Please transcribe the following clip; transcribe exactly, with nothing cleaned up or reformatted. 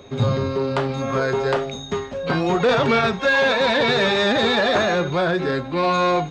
भज मूढ़मते भज गो